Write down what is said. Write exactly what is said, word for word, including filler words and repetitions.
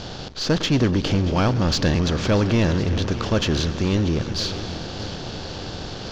Such either became wild mustangs or fell again into the clutches of the Indians.